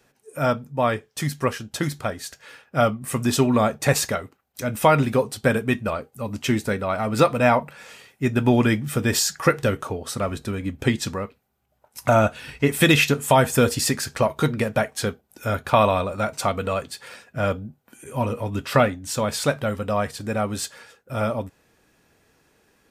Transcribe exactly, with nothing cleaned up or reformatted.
um, my toothbrush and toothpaste um, from this all-night Tesco, and finally got to bed at midnight on the Tuesday night. I was up and out in the morning for this crypto course that I was doing in Peterborough. Uh, it finished at five thirty, six o'clock. Couldn't get back to uh, Carlisle at that time of night um, on on the train, so I slept overnight, and then I was uh, on